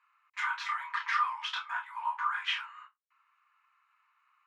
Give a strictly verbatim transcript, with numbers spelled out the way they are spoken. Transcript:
Transferring controls to manual operation.